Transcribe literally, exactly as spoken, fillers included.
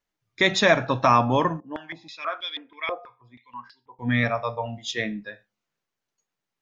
Che certo Tabor non vi si sarebbe avventurato così conosciuto come era da don Viciente.